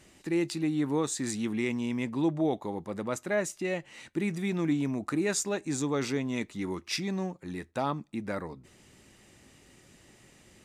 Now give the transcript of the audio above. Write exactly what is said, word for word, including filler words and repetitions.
встретили его с изъявлениями глубокого подобострастия, придвинули ему кресло из уважения к его чину, летам и дороду.